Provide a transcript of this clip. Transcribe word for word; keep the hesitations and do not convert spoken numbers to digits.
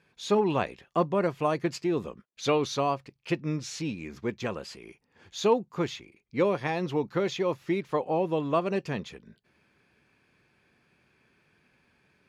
So light, a butterfly could steal them. So soft, kittens seethe with jealousy. So cushy, your hands will curse your feet for all the love and attention.